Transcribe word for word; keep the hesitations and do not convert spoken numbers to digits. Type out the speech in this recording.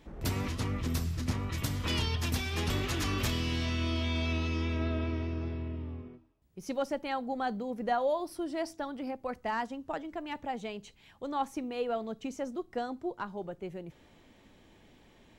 E se você tem alguma dúvida ou sugestão de reportagem, pode encaminhar para a gente. O nosso e-mail é o noticias do campo arroba t v